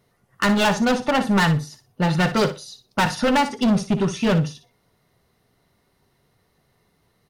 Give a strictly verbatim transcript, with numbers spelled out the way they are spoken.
En les nostres mans, les de tots, persones i institucions.